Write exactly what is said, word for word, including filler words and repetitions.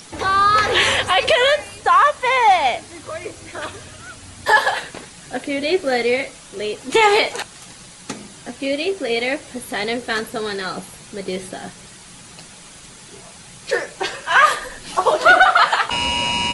Oh, I couldn't stop it! Recording stuff. A few days later, late, damn it! A few days later, Poseidon found someone else, Medusa. True.